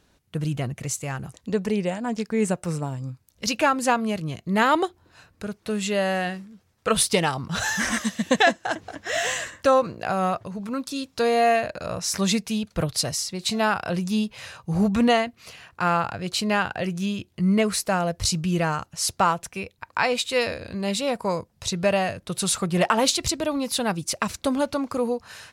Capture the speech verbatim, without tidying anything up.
Dobrý den, Kristiáno. Dobrý den a děkuji za pozvání. Říkám záměrně nám, protože prostě nám. To uh, hubnutí, to je uh, složitý proces. Většina lidí hubne a většina lidí neustále přibírá zpátky a ještě ne, že jako přibere to, co schodili, ale ještě přiberou něco navíc. A v tomhletom kruhu